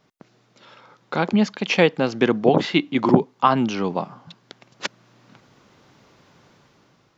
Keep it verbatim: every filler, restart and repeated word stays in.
как мне скачать на сбербоксе игру анджела